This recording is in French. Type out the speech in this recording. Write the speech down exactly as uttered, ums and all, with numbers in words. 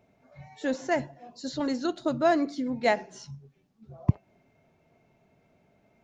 Je sais, ce sont les autres bonnes qui vous gâtent.